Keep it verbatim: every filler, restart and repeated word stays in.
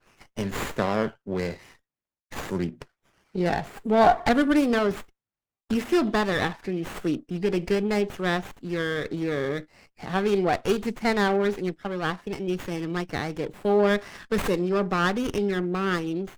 and start with sleep. Yes. Well, everybody knows you feel better after you sleep. You get a good night's rest. You're you're having, what, eight to ten hours, and you're probably laughing at me saying, Micah, I get four. Listen, your body and your mind